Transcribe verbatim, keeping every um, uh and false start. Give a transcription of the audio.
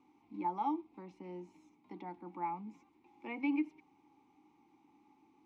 yellow versus the darker browns, but I think it's